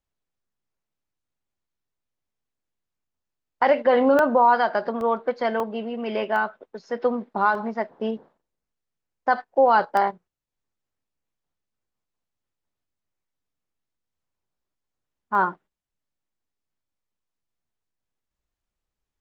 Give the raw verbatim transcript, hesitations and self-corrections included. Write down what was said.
अरे गर्मियों में बहुत आता, तुम रोड पे चलोगी भी मिलेगा, उससे तुम भाग नहीं सकती। सबको आता है। हाँ।